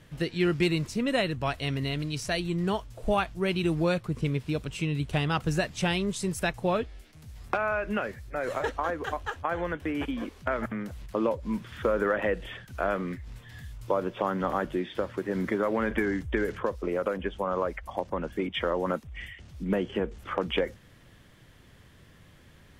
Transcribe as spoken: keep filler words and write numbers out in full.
that you're a bit intimidated by Eminem, and you say you're not quite ready to work with him if the opportunity came up. Has that changed since that quote? Uh, no, no. I, I, I, I want to be um, a lot further ahead um, by the time that I do stuff with him, because I want to do do it properly. I don't just want to like hop on a feature. I want to make a project